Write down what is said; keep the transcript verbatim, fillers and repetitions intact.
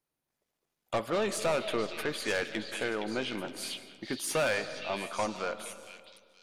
I've really started to appreciate imperial measurements. You could say I'm a convert.